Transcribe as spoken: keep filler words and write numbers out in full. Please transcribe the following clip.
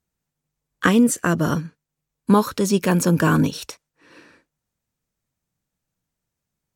Eins aber mochte sie ganz und gar nicht.